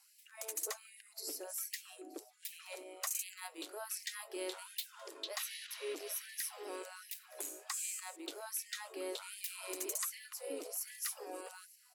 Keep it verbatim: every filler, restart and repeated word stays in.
Praying for you to succeed. Yeah, not because you not get it. Let's say this is someone. Not because you not get it. Yes, this is someone.